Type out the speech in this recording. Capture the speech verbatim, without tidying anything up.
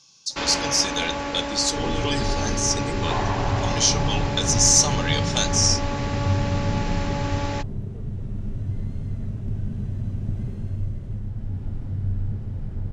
It was considered a disorderly offense in England, punishable as a summary offense.